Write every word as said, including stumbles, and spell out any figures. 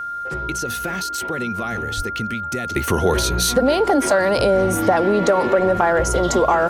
It's a fast-spreading virus that can be deadly for horses. The main concern is that we don't bring the virus into our